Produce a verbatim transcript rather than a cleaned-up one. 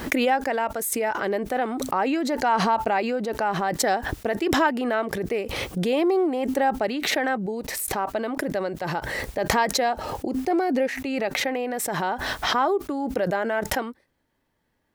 क्रियाकलापस्य अनन्तरम् आयोजकाः प्रायोजकाः च प्रतिभागिनां कृते गेमिंग् नेत्र परीक्षण बूत् स्थापनं कृतवन्तः तथा च उत्तमदृष्टिरक्षणेन सह हाउ टू प्रदानार्थं